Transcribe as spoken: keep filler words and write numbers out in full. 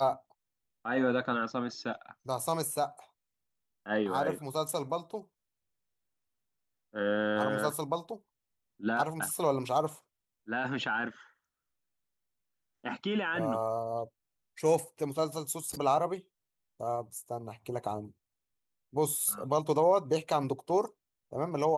لا. ايوه ده كان عصام السقا. ده عصام السقا. ايوه عارف ايوه. مسلسل بالطو؟ عارف أه... مسلسل بالطو؟ لا. عارف المسلسل ولا مش عارف؟ لا مش عارف. احكي لي عنه. آه. شفت مسلسل سوتس بالعربي؟ طب استنى احكي لك عنه. بص، اه. بالطو دوت بيحكي عن دكتور، تمام، اللي هو